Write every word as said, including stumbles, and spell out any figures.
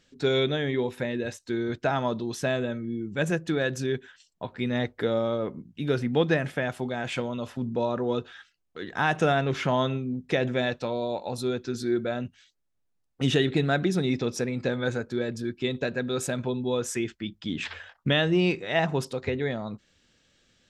nagyon jól fejlesztő, támadó szellemű vezetőedző, akinek uh, igazi modern felfogása van a futballról, általánosan kedvelt a, az öltözőben, és egyébként már bizonyított szerintem vezetőedzőként, tehát ebből a szempontból safe pick is. Mellé elhoztak egy olyan